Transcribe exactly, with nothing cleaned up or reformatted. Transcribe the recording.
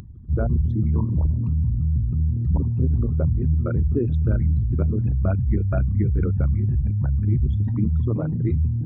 San Simeón. Montferno también parece estar inspirado en el patio patio pero también en el Madrid Sphinx o Madrid,